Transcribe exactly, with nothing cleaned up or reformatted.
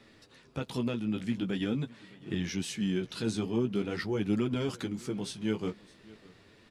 patronale de notre ville de Bayonne. Et je suis très heureux de la joie et de l'honneur que nous fait Monseigneur